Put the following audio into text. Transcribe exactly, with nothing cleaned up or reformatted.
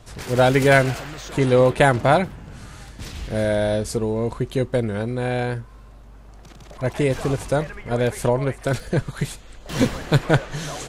Och där ligger en kille och campar. Eh, så då skickar jag upp ännu en eh, raket till luften. Eller från luften.